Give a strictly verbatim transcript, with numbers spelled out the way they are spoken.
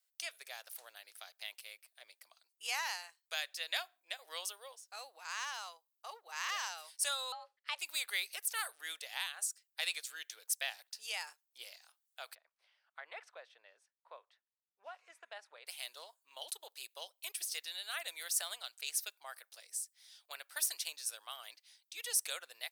give the guy the four ninety-five pancake. I mean, come on. Yeah. But uh, no, no, rules are rules. Oh, wow. Oh, wow. Yeah. So I think we agree. It's not rude to ask. I think it's rude to expect. Yeah. Yeah. Okay. Our next question is, quote, what is the best way to handle multiple people interested in an item you're selling on Facebook Marketplace? When a person changes their mind, do you just go to the next